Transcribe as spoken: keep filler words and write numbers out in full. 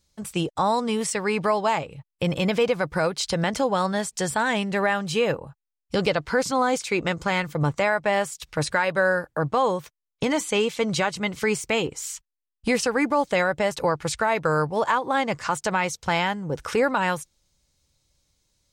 It's the all-new Cerebral Way, an innovative approach to mental wellness designed around you. You'll get a personalized treatment plan from a therapist, prescriber, or both in a safe and judgment-free space. Your Cerebral therapist or prescriber will outline a customized plan with clear milestones